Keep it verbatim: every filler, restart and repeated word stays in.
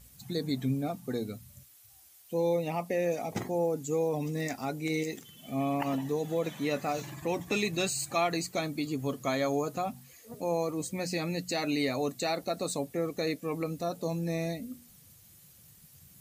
इसके लिए भी ढूंढना पड़ेगा। तो यहाँ पे आपको जो हमने आगे आ, दो बोर्ड किया था, टोटली दस कार्ड इसका एम पी जी फोर का आया हुआ था और उसमें से हमने चार लिया और चार का तो सॉफ्टवेयर का ही प्रॉब्लम था, तो हमने